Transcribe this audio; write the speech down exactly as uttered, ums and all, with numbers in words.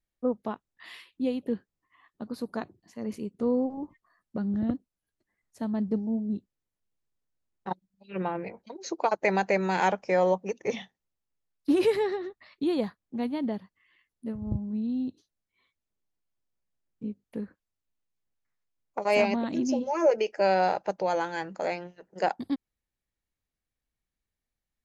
Lupa. Ya itu, aku suka series itu banget sama The Mummy. Mami, kamu suka tema-tema arkeolog gitu ya? Iya, iya ya, nggak nyadar. The Mummy itu Kalau yang itu sama kan ini. semua lebih ke petualangan. Kalau yang nggak